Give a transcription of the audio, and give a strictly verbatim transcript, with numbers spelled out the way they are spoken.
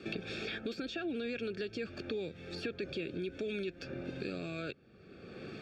Но сначала, наверное, для тех, кто все-таки не помнит